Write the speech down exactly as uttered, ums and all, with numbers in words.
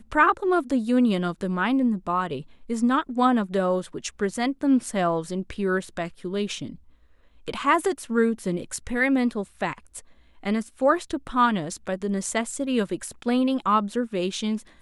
The problem of the union of the mind and the body is not one of those which present themselves in pure speculation. It has its roots in experimental facts, and is forced upon us by the necessity of explaining observations